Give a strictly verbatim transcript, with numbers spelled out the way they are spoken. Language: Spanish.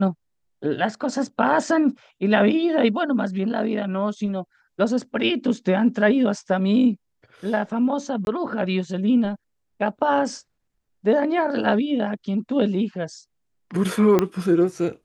no, las cosas pasan y la vida, y bueno, más bien la vida no, sino los espíritus te han traído hasta mí, la famosa bruja Dioselina, capaz de dañar la vida a quien tú elijas. Por favor, poderosa,